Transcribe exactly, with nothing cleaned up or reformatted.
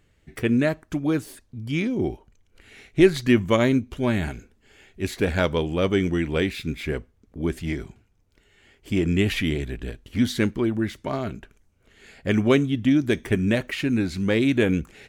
connect with you. His divine plan is to have a loving relationship with you. He initiated it. You simply respond. And when you do, the connection is made, and